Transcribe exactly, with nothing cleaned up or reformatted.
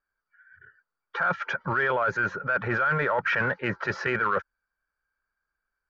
Taft realizes that his only option is to see the